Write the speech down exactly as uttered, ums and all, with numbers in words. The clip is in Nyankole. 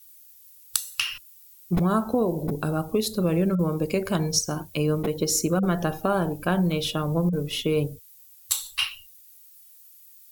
Omwaka ogu abakristo bariyo nibombeka ekanisa eyombekesiibwe amatafaari kandi neshangwa omuri Bushenyi.